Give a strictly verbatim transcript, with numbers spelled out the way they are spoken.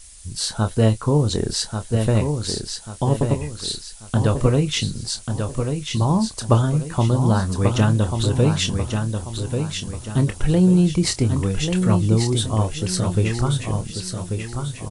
have their causes, have their causes, of X, and operations, and operations marked by common language and observation, and observation, and plainly distinguished from those of the selfish passion.